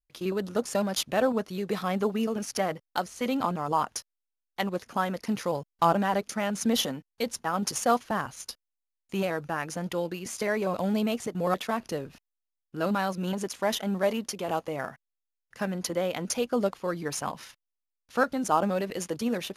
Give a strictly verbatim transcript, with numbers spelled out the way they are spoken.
He would look so much better with you behind the wheel instead of sitting on our lot. And with climate control, automatic transmission, it's bound to sell fast. The airbags and Dolby stereo only makes it more attractive. Low miles means it's fresh and ready to get out there. Come in today and take a look for yourself. Firkins Automotive is the dealership